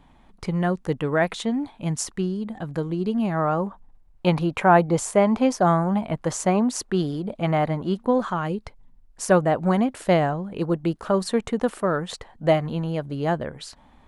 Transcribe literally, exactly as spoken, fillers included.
to note the direction and speed of the leading arrow, and he tried to send his own at the same speed and at an equal height, so that when it fell it would be closer to the first than any of the others.